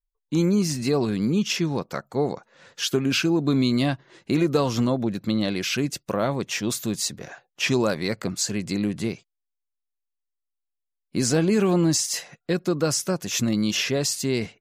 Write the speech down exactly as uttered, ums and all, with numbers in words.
И не сделаю ничего такого, что лишило бы меня или должно будет меня лишить права чувствовать себя человеком среди людей. Изолированность — это достаточное несчастье